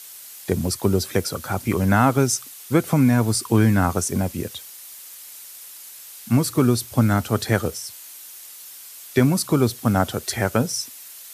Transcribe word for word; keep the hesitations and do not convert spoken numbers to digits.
Der Musculus flexor carpi ulnaris wird vom Nervus ulnaris innerviert. Musculus pronator teres. Der Musculus pronator teres